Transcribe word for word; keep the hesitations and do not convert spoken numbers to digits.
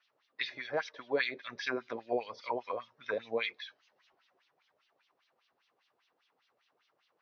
If you have to wait until the war is over, then wait.